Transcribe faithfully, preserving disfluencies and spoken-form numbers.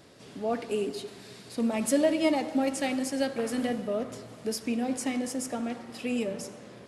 What age? So maxillary and ethmoid sinuses are present at birth. The sphenoid sinuses come at three years.